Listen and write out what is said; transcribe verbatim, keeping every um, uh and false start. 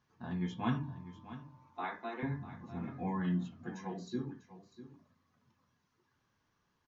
Uh, here's one. Uh, here's one. Firefighter with an orange patrol suit.